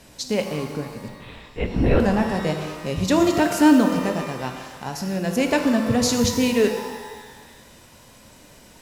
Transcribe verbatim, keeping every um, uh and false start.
していくわけです。このような中で非常にたくさんの方々がそのような贅沢な暮らしをしている